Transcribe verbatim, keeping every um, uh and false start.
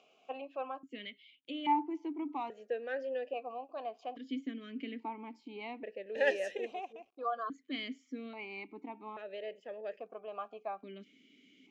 per l'informazione. E a questo proposito immagino che comunque nel centro ci siano anche le farmacie, perché lui eh, sì. funziona spesso e potrebbe avere, diciamo, qualche problematica con lo